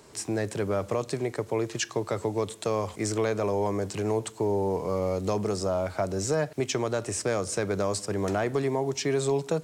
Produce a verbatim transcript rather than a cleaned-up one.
Ne treba protivnika političkog, kako god to izgledalo u ovome trenutku dobro za ha de ze. Mi ćemo dati sve od sebe da ostvarimo najbolji mogući rezultat.